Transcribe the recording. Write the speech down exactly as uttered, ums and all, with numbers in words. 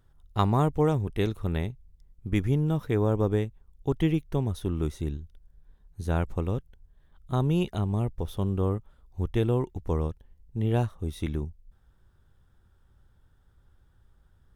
আমাৰ পৰা হোটেলখনে বিভিন্ন সেৱাৰ বাবে অতিৰিক্ত মাচুল লৈছিল, যাৰ ফলত আমি আমাৰ পচন্দৰ হোটেলৰ ওপৰত নিৰাশ হৈছিলোঁ।